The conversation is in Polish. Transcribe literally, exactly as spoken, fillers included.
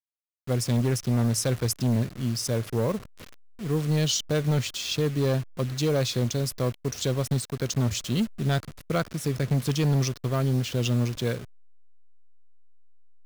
w wersji angielskiej mamy self-esteem i self-worth. Również pewność siebie oddziela się często od poczucia własnej skuteczności, jednak w praktyce i w takim codziennym użytkowaniu myślę, że możecie